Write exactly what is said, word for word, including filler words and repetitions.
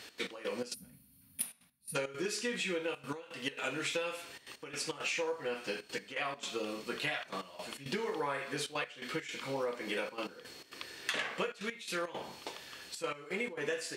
the blade on this thing. So this gives you enough grunt to get under stuff, but it's not sharp enough to, to gouge the, the cat thon off. If you do it right, this will actually push the corner up and get up under it. But to each their own. So anyway, that's the